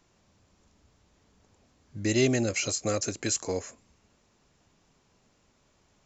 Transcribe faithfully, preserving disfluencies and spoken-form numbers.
беременна в шестнадцать песков